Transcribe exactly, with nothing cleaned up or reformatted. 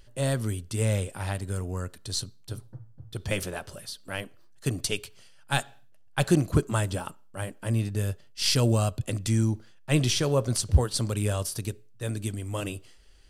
Every day I had to go to work to to to pay for that place, right? I couldn't take, I I couldn't quit my job, right? I needed to show up and do, I needed to show up and support somebody else to get them to give me money